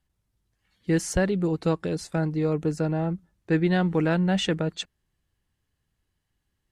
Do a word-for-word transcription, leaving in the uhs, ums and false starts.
یه سری به اتاق اسفندیار بزنم ببینم بلند نشه بچه